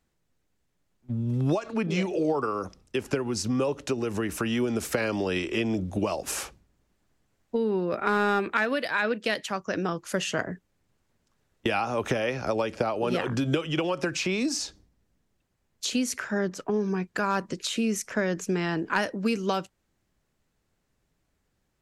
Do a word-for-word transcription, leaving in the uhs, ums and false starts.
What would you order if there was milk delivery for you and the family in Guelph? Ooh, um, I would I would get chocolate milk for sure. Yeah, okay. I like that one. Yeah. No, you don't want their cheese? Cheese curds. Oh my God, the cheese curds, man. I we love